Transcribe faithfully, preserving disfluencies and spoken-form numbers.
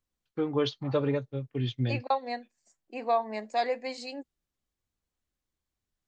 Foi um gosto. Muito obrigado por, por este momento. Igualmente, igualmente. Olha, beijinho.